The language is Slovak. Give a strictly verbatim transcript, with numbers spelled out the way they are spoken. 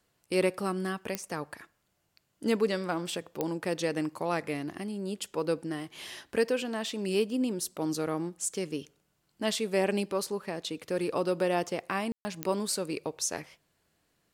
Je reklamná prestávka. Nebudem vám však ponúkať žiaden kolagén ani nič podobné, pretože našim jediným sponzorom ste vy. Naši verní poslucháči, ktorí odoberáte aj náš bonusový obsah.